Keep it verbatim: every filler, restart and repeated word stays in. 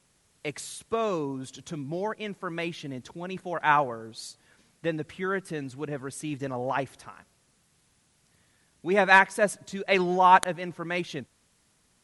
exposed to more information in twenty-four hours than the Puritans would have received in a lifetime. We have access to a lot of information.